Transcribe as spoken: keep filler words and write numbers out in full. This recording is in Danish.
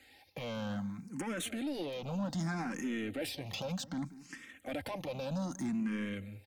øh, hvor jeg spillede nogle af de her øh, Ratchet and Clank-spil. Og der kom blandt andet en, øh,